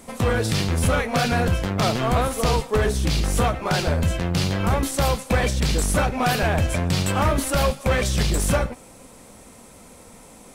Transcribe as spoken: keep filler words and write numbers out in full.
Fresh, you can suck my nuts. Uh, I'm so fresh, you can suck my nuts. I'm so fresh, you can suck my nuts. I'm so fresh, you can suck.